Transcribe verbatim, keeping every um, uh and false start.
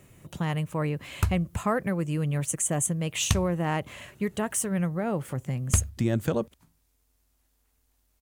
planning for you and partner with you in your success and make sure that your ducks are in a row for things. Deanne Phillip.